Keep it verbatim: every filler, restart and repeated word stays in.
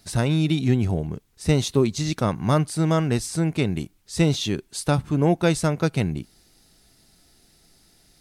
サイン入りユニフォーム、選手といちじかんマンツーマンレッスン権利、選手・スタッフ納会参加権利。